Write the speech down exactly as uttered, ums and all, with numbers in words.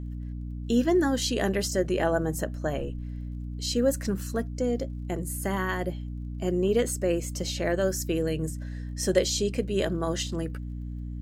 Even though she understood the elements at play, she was conflicted and sad and needed space to share those feelings so that she could be emotionally